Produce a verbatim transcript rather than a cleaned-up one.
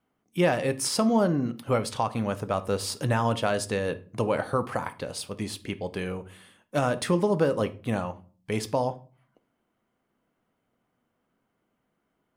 Yeah, it's someone who I was talking with about this analogized it, the way her practice, what these people do, uh, to a little bit like, you know, baseball.